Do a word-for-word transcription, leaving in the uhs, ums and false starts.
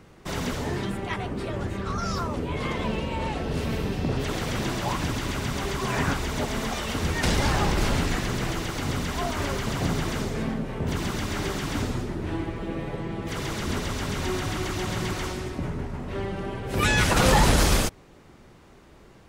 He's gotta kill us all! Get out of here!